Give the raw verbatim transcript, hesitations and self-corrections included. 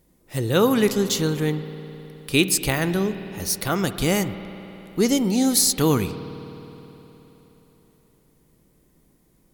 Hello, little children. Kids Candle has come again with a new story.